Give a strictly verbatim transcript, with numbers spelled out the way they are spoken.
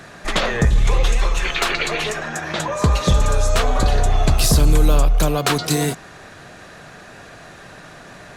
Qui s'en là, t'as la beauté.